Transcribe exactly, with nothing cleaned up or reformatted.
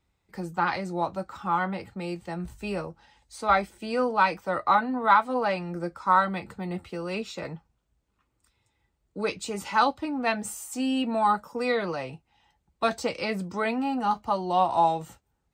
because that is what the karmic made them feel. So I feel like they're unraveling the karmic manipulation, which is helping them see more clearly, but it is bringing up a lot of